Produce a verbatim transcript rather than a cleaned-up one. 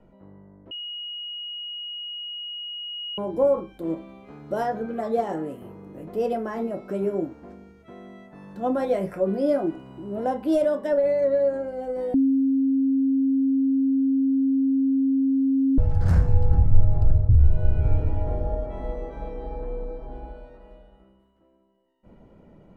Corto, pásame la llave, que tiene más años que yo. Toma ya, hijo mío, no la quiero que ve.